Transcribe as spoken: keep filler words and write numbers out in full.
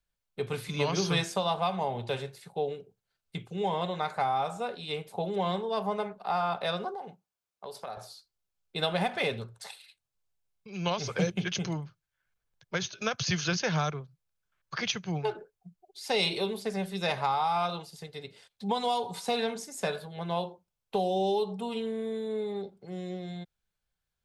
Eu preferia mil Nossa, vezes só lavar a mão. Então a gente ficou um, tipo um ano na casa e a gente ficou um ano lavando a, a- ela na mão, os pratos. E não me arrependo. nossa, é, é tipo. Mas não é possível, deve ser raro. Porque, tipo, Não sei, eu não sei se eu fiz errado, não sei se eu entendi. O manual, sério, sendo sincero, o manual todo em, em